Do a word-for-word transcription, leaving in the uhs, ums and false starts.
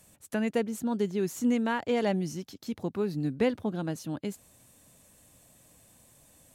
C'est un établissement dédié au cinéma et à la musique qui propose une belle programmation. Et